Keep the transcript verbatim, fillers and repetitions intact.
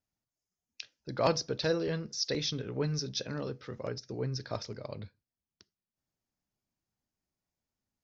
The Guards Battalion, stationed at Windsor generally provides the Windsor Castle Guard.